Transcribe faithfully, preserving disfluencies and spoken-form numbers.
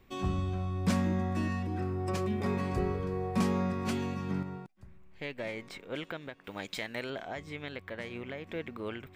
Hey guys, welcome back to my channel. आज मैं लेकर आई हूँ लाइट वेट गोल्ड